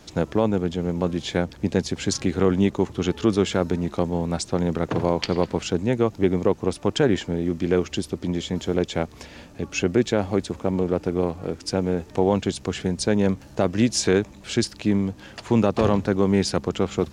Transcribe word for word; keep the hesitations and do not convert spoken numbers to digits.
plony. Będziemy modlić się w intencji wszystkich rolników, którzy trudzą się, aby nikomu na stole nie brakowało chleba powszedniego. W ubiegłym roku rozpoczęliśmy jubileusz trzystupięćdziesięciolecia przybycia ojców Karmelów, dlatego chcemy połączyć z poświęceniem tablicy wszystkim fundatorom tego miejsca, począwszy od